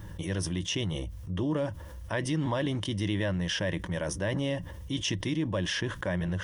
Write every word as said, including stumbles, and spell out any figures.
и развлечений, дура, один маленький деревянный шарик мироздания и четыре больших каменных